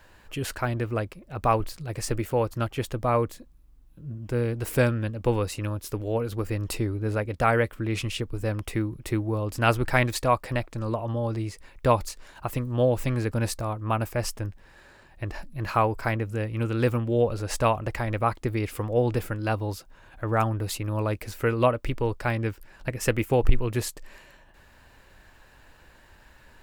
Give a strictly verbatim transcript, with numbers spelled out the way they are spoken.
just kind of like about, like I said before, it's not just about the the firmament above us, you know, it's the waters within too. There's like a direct relationship with them two two worlds, and as we kind of start connecting a lot more of these dots, I think more things are going to start manifesting, and and how kind of the, you know, the living waters are starting to kind of activate from all different levels around us, you know, like, because for a lot of people, kind of like I said before, people just